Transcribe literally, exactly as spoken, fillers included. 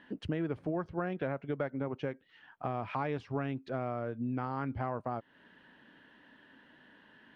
maybe the fourth ranked. I have to go back and double check. Uh, highest ranked uh, non-Power Five.